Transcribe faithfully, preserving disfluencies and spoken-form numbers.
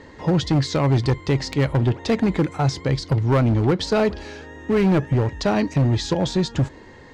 hosting service that takes care of the technical aspects of running a website, freeing up your time and resources to